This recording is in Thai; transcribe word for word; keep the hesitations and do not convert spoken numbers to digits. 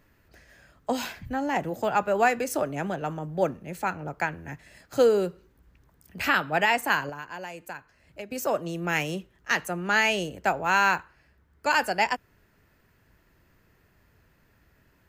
โอ้นั่นแหละทุกคนเอาไปว่าเอพิโซดเนี้ยเหมือนเรามาบ่นให้ฟังแล้วกันนะคือถามว่าได้สาระอะไรจากเอพิโซดนี้ไหมอาจจะไม่แต่ว่าก็อาจจะได้